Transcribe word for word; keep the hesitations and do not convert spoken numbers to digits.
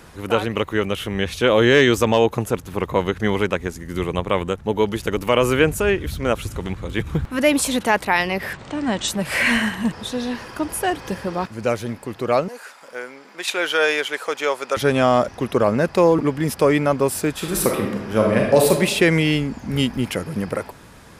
Wydarzeń tak. brakuje w naszym mieście. Ojeju, za mało koncertów rockowych, mimo że i tak jest ich dużo, naprawdę. Mogło być tego dwa razy więcej i w sumie na wszystko bym chodził. Wydaje mi się, że teatralnych. Tanecznych. Myślę, że koncerty chyba. Wydarzeń kulturalnych? Myślę, że jeżeli chodzi o wydarzenia kulturalne, to Lublin stoi na dosyć wysokim poziomie. Osobiście mi ni niczego nie brakuje.